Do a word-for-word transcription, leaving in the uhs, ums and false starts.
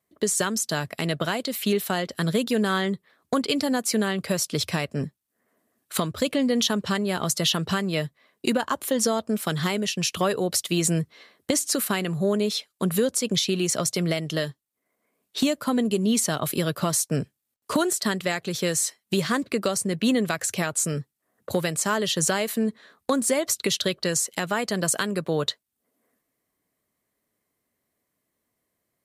bis Samstag eine breite Vielfalt an regionalen und internationalen Köstlichkeiten. Vom prickelnden Champagner aus der Champagne über Apfelsorten von heimischen Streuobstwiesen bis zu feinem Honig und würzigen Chilis aus dem Ländle. Hier kommen Genießer auf ihre Kosten. Kunsthandwerkliches wie handgegossene Bienenwachskerzen, provenzalische Seifen und selbstgestricktes erweitern das Angebot.